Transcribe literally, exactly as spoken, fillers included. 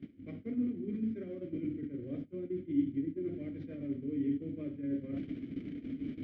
పక్కన ఊరి నుంచి రావడం మొదలుపెట్టారు. వాస్తవానికి గిరిజన పాఠశాలల్లో ఏకోపాధ్యాయ పాఠ